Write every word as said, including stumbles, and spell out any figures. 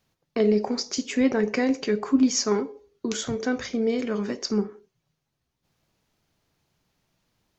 Elle est constituée d'un calque coulissant où sont imprimés leurs vêtements.